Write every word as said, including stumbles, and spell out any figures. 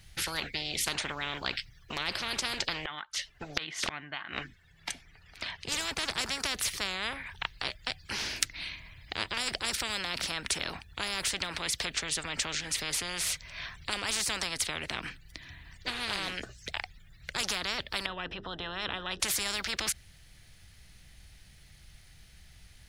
for it be centered around like my content and not based on them. You know what? That, I think that's fair. I, I, I, I fall in that camp too. I actually don't post pictures of my children's faces. Um, I just don't think it's fair to them. Um, I, I get it. I know why people do it. I like to see other people's